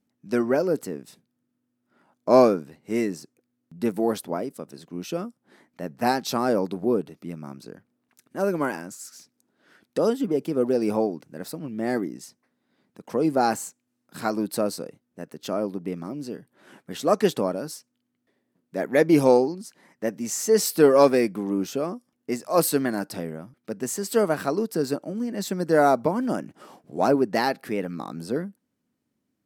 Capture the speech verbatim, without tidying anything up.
the relative of his divorced wife, of his grusha, that that child would be a mamzer. Now the Gemara asks, does Rabbi Akiva really hold that if someone marries the kroivas chalutzasai, that the child would be a mamzer? Rish Lakish taught us that Rebbe holds that the sister of a grusha is asur min ha'Torah, but the sister of a chalutza is only an asur mid'Rabbanan. Why would that create a mamzer?